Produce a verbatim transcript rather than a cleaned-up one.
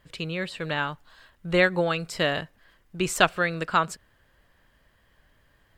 fifteen years from now, they're going to be suffering the consequences.